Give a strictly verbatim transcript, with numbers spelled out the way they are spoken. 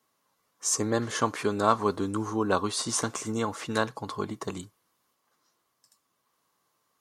Ces mêmes championnats voient de nouveau la Russie s'incliner en finale contre l'Italie.